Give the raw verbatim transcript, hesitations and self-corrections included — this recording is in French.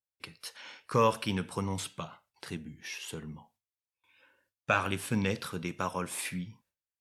corps qui ne prononce pas, trébuche seulement. Par les fenêtres des paroles fuient,